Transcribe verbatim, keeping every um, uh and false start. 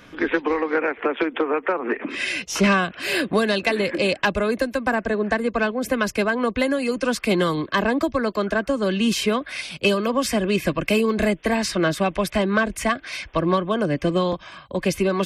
que se prolongará hasta as oito da tarde. Xa, bueno, alcalde, eh, aproveito entón para preguntarlle por algúns temas que van no pleno e outros que non. Arranco polo contrato do lixo e o novo servizo, porque hai un retraso na súa posta en marcha por mor, bueno, de todo o que estivemos